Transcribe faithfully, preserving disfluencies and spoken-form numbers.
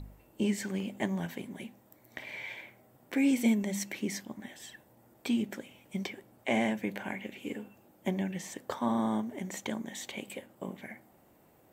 easily and lovingly. Breathe in this peacefulness deeply into every part of you and notice the calm and stillness take it over.